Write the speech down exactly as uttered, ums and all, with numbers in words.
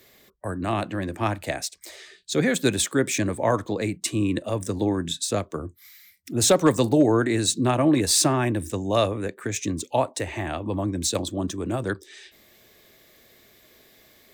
or not during the podcast. So here's the description of Article eighteen of the Lord's Supper. The supper of the Lord is not only a sign of the love that Christians ought to have among themselves one to another,